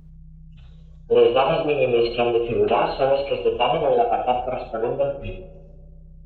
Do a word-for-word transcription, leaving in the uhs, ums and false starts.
Les dades mínimes que han de figurar són les que es detallen en l'apartat corresponent del P I B.